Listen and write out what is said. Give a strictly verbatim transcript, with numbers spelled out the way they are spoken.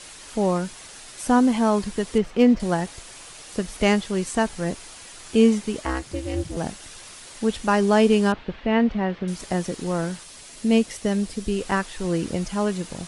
For some held that this intellect, substantially separate, is the active intellect, which by lighting up the phantasms, as it were, makes them to be actually intelligible.